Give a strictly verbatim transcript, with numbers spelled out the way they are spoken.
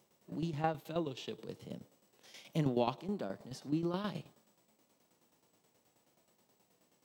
we have fellowship with him, and walk in darkness, we lie.